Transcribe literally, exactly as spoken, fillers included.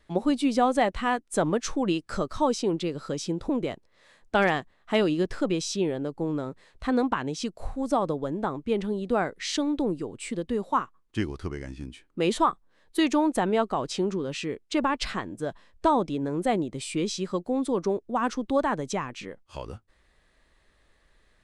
我们会聚焦在它怎么处理可靠性这个核心痛点。当然，还有一个特别吸引人的功能，它能把那些枯燥的文档变成一段生动有趣的对话。这个我特别感兴趣。没错，最终咱们要搞清楚的是，这把铲子到底能在你的学习和工作中挖出多大的价值。好的。